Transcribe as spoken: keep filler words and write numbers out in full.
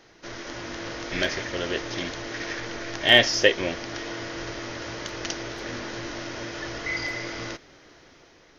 unless I feel a bit too. Eh, c'est bon.